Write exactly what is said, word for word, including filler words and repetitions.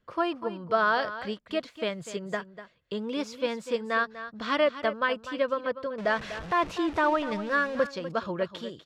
ꯑꯩꯈꯣꯏꯒꯨꯝꯕ cricket ꯐꯦꯟꯁꯤꯡꯗ English ꯐꯦꯟꯁꯤꯡꯅ ꯚꯥꯔꯠꯇ ꯃꯥꯏꯊꯤꯔꯕ ꯃꯇꯨꯡꯗ ꯇꯥꯊꯤ ꯇꯥꯑꯣꯏꯅ ꯉꯥꯡꯕ ꯆꯩꯕ ꯍꯧꯔꯛꯈꯤ꯫